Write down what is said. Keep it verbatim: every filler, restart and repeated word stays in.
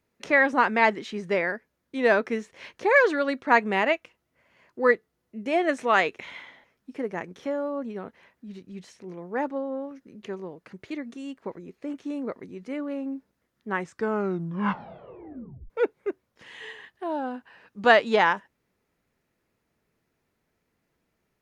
Kara's not mad that she's there, you know, because Kara's really pragmatic, where Den is like, you could have gotten killed, you know, you, you're just a little rebel, you're a little computer geek, what were you thinking, what were you doing? Nice gun. uh, but yeah.